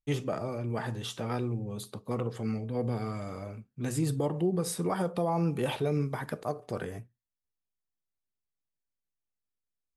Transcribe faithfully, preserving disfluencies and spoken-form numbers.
مفيش بقى، الواحد اشتغل واستقر، فالموضوع بقى لذيذ برضو، بس الواحد طبعا بيحلم بحاجات أكتر يعني.